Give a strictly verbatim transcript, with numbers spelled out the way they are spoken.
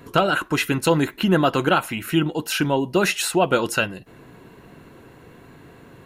W portalach poświęconych kinematografii film otrzymał dość słabe oceny.